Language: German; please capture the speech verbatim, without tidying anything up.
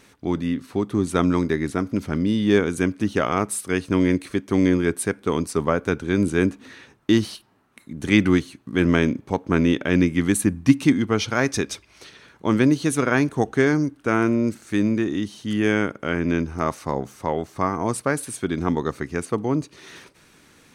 wo die Fotosammlung der gesamten Familie, sämtliche Arztrechnungen, Quittungen, Rezepte und so weiter drin sind. Ich drehe durch, wenn mein Portemonnaie eine gewisse Dicke überschreitet. Und wenn ich hier so reingucke, dann finde ich hier einen H V V-Fahrausweis, das ist für den Hamburger Verkehrsverbund.